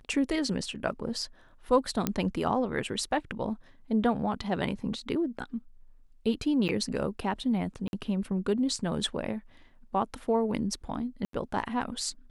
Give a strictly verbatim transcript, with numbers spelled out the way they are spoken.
Truth is, Mister Douglas, folks don't think the Olivers respectable and don't want to have anything to do with them. Eighteen years ago, Captain Anthony came from goodness knows where, bought the Four Winds Point, and built that house.